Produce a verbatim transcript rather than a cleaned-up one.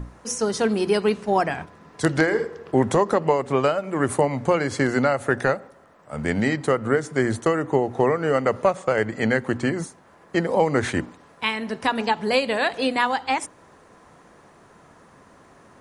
social media reporter. Today, we'll talk about land reform policies in Africa and the need to address the historical colonial and apartheid inequities in ownership. And coming up later in our